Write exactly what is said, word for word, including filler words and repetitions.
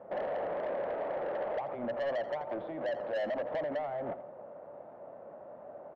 Locking the front of that clock, we see that uh, number twenty-nine.